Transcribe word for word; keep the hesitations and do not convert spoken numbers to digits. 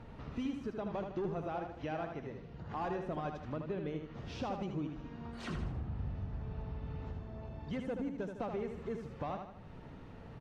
तीस सितंबर दो हज़ार ग्यारह के दिन आर्य समाज मंदिर में शादी हुई थी। ये सभी दस्तावेज इस बात